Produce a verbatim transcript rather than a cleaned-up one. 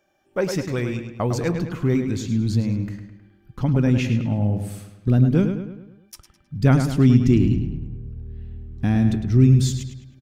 Basically, I was able to create this using a combination of Blender, Daz three D, and Dream,